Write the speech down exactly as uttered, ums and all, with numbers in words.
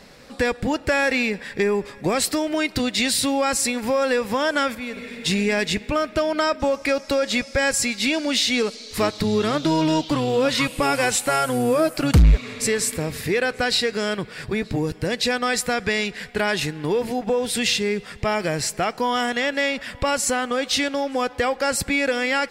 É putaria, eu gosto muito disso, assim vou levando a vida. Dia de plantão na boca, eu tô de peça e de mochila, faturando lucro hoje pra gastar no outro dia. Sexta-feira tá chegando, o importante é nós tá bem. Traje novo, bolso cheio, pra gastar com a neném. Passa a noite no motel com as piranha.